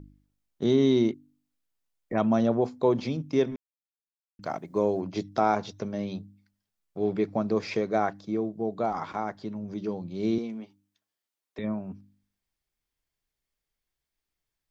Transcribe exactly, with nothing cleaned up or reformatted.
E amanhã eu vou ficar o dia inteiro, cara, igual de tarde também. Vou ver quando eu chegar aqui, eu vou agarrar aqui num videogame. Tem um.